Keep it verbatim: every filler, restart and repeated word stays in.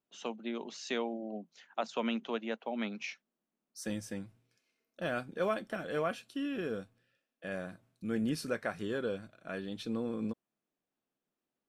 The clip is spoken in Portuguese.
sobre o seu, a sua mentoria atualmente. Sim, sim. É, eu, a- cara, eu acho que é, no início da carreira a gente não,